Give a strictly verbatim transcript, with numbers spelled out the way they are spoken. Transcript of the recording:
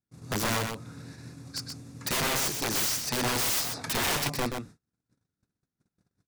Also Thema ist, Thema ist Thematik